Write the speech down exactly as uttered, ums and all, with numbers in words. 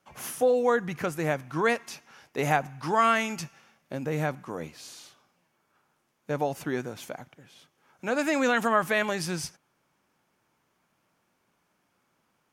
forward because they have grit, they have grind, and they have grace. They have all three of those factors. Another thing we learn from our families is